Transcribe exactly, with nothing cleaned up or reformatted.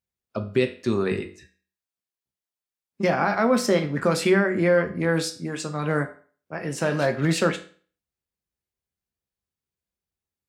a bit too late. Yeah, I, I was saying, because here, here, here's here's another insight, like research